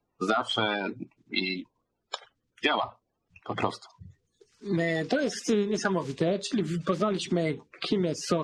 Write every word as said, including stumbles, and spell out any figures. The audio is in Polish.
zawsze i działa po prostu. To jest niesamowite, czyli poznaliśmy, kim jest S O